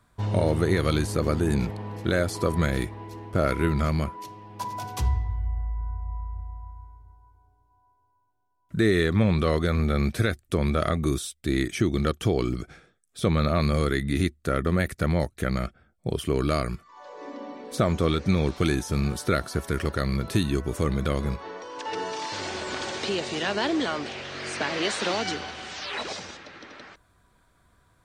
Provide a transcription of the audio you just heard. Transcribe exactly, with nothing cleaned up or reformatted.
Av Eva-Lisa Wallin, läst av mig, Per Runhammar. Det är måndagen den trettonde augusti tjugohundratolv som en anhörig hittar de äkta makarna och slår larm. Samtalet når polisen strax efter klockan tio på förmiddagen. P fyra Värmland, Sveriges Radio.